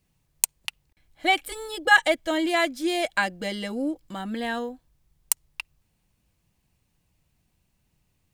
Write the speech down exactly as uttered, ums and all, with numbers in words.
Ɣletinyigba etɔ̃lia dzie agbe le wu mamlɛawo.